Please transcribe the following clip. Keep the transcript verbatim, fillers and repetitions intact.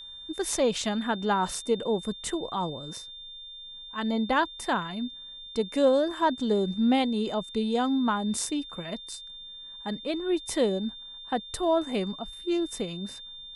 The conversation had lasted over two hours, and in that time the girl had learned many of the young man's secrets, and in return had told him a few things